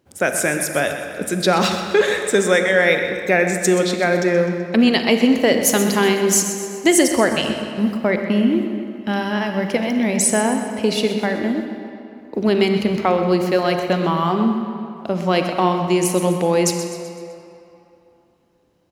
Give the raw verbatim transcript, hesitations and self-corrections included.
It's that sense, but it's a job. So it's like, all right, gotta just do what you gotta do. I mean, I think that sometimes, this is Courtney. I'm Courtney. Uh, I work at Manresa, pastry department. Women can probably feel like the mom of like all of these little boys